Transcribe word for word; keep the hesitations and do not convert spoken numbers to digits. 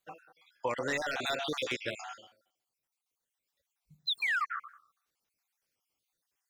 ordea aldatu egiten da.